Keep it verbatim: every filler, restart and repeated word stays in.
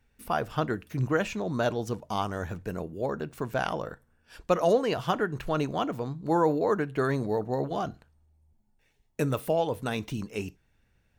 five hundred Congressional Medals of Honor have been awarded for valor, but only one hundred twenty-one of them were awarded during World War One. In the fall of nineteen eighty,